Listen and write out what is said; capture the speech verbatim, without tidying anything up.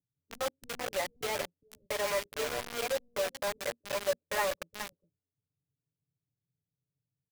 No tiene glaciares, pero mantiene nieves constantes en los flancos.